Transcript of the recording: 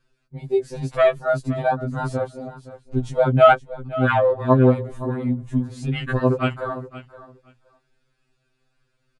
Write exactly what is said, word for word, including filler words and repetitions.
Methinks it is time for us to get up and dress ourselves, but you have not an hour on the way before you to the city called Utgard.